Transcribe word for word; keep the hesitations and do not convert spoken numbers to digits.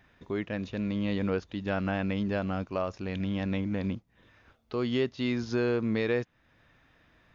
کوئی ٹینشن نہیں ہے یونیورسٹی جانا ہے نہیں جانا، کلاس لینی ہے نہیں لینی. تو یہ چیز میرے